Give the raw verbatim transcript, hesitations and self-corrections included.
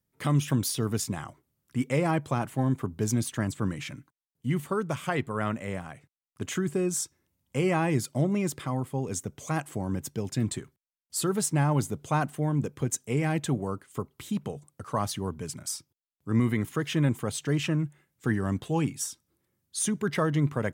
comes from ServiceNow, the A I platform for business transformation. You've heard the hype around A I. The truth is, A I is only as powerful as the platform it's built into. ServiceNow is the platform that puts A I to work for people across your business, removing friction and frustration for your employees, supercharging productivity